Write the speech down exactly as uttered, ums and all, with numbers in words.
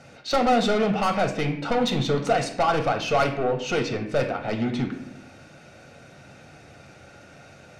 上班的时候用 Podcast 听，通勤的时候在 Spotify 刷一波，睡前再打开 YouTube。